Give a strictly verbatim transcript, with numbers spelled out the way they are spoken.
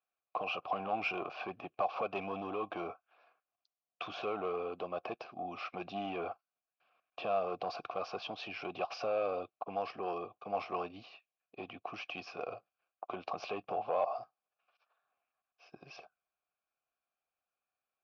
quand j'apprends une langue, je fais des, parfois des monologues euh, tout seul euh, dans ma tête, où je me dis, euh, tiens, euh, dans cette conversation, si je veux dire ça, euh, comment je l'aurais, comment je l'aurais dit? Et du coup, j'utilise euh, Google Translate pour voir. C'est, c'est...